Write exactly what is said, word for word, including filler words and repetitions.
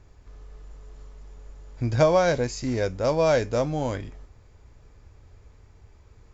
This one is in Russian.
давай россия давай домой